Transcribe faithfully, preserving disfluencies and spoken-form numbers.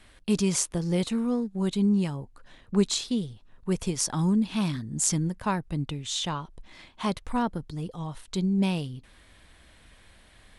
It is the literal wooden yoke which he, with his own hands in the carpenter's shop, had probably often made.